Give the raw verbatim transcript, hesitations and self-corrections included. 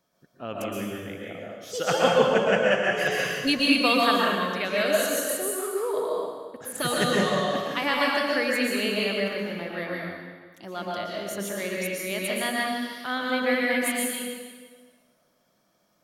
of you and your makeup. So we, we both have them all together. It was so cool. It's so cool. I had like the crazy wig and everything in my room. I loved it. It was such a great experience. And then um, they very nicely